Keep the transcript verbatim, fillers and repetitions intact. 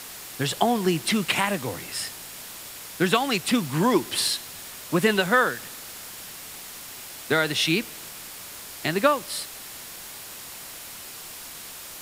There's only two categories. There's only two groups within the herd. There are the sheep and the goats.